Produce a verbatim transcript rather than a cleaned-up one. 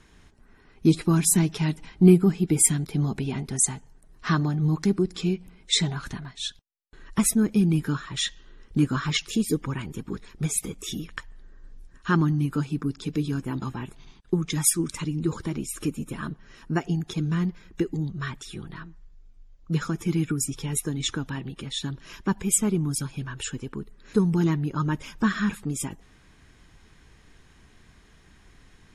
یک بار سعی کرد نگاهی به سمت ما بیندازد. همان موقع بود که شناختمش. اثناء نگاهش، نگاهش تیز و برنده بود، مثل تیغ. همان نگاهی بود که به یادم آورد او جسورترین دختری است که دیدم و این که من به او مدیونم. به خاطر روزی که از دانشگاه برمیگشتم و پسری مزاحمم شده بود. دنبالم می آمد و حرف می زد.